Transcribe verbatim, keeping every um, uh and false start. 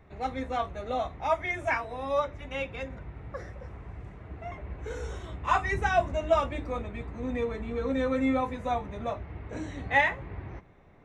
Officer of the law. Officer, oh, Chineke. Officer of the law, because when you when you officer of the law. Eh?